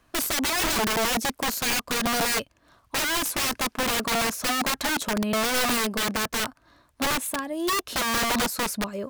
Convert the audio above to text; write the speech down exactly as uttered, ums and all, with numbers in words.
सबैभन्दा नजिकको सहकर्मीलाई अरू स्वार्थ पुरा गर्न सङ्गठन छोड्ने निर्णय गर्दा त मलाई साह्रै खिन्न महसुस भयो।